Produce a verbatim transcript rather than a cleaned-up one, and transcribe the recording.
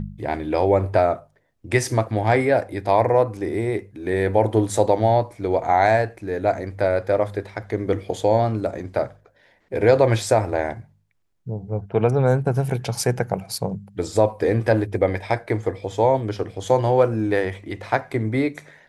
يعني اللي هو انت جسمك مهيأ يتعرض لإيه، لبرضه الصدمات، لوقعات، ل- لا انت تعرف تتحكم بالحصان، لا انت الرياضة مش سهلة يعني. بالظبط، ولازم ان انت تفرض شخصيتك على الحصان. بالظبط، انت اللي تبقى متحكم في الحصان، مش الحصان هو اللي يتحكم بيك.